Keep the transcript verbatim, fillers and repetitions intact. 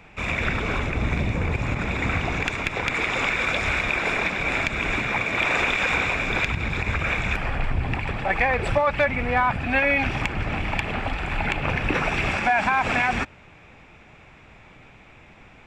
Okay, it's four thirty in the afternoon. About half an hour.